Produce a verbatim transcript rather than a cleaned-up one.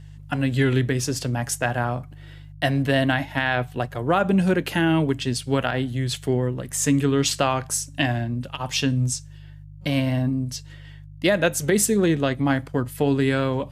on a yearly basis to max that out. And then I have like a Robinhood account, which is what I use for like singular stocks and options. And yeah, that's basically like my portfolio.